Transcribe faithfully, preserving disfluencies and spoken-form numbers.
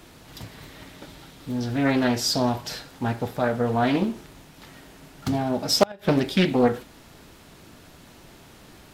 There's a very nice soft microfiber lining. Now, aside from the keyboard,